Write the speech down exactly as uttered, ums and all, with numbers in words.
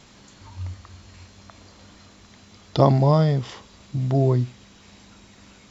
тамаев бой